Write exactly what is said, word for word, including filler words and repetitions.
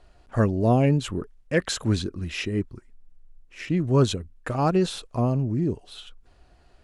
Her lines were exquisitely shapely. She was a goddess on wheels.